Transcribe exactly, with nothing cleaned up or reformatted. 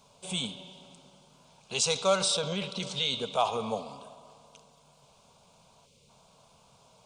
Les écoles se multiplient de par le monde.